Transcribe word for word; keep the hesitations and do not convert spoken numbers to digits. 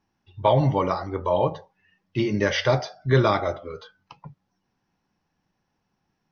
Baumwolle angebaut, die in der Stadt gelagert wird.